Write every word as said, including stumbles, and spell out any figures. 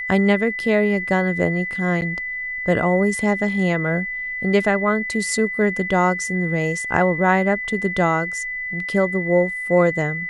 I never carry a gun of any kind, but always have a hammer, and if I want to succor the dogs in the race, I will ride up to the dogs and kill the wolf for them.